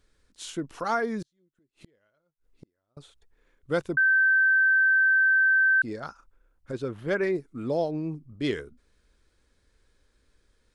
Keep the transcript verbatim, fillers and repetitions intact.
surprise you to hear, he asked, that the here has a very long beard.